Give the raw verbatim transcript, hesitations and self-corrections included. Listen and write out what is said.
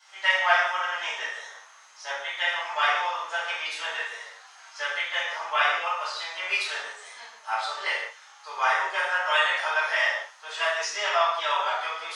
Tank वायु code में नहीं देते हैं, सेप्टिक टैंक हम वायु और उत्तर के बीच में देते हैं, सेप्टिक टैंक हम वायु और पश्चिम के बीच में देते हैं। आप समझे? तो वायु के अंदर टॉयलेट अगर है तो शायद इसलिए अलाउ किया होगा क्योंकि